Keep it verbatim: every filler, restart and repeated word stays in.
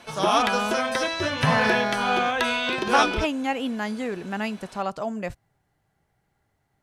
Vann pengar innan jul men har inte talat om det.